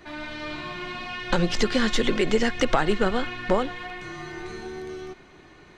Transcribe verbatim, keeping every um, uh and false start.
আমি কি তোকে আঁচলে বেঁধে রাখতে পারি বাবা? বল।